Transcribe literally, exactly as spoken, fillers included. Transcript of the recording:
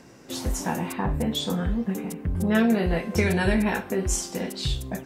That's about a half inch long. Okay, now I'm gonna do another half inch stitch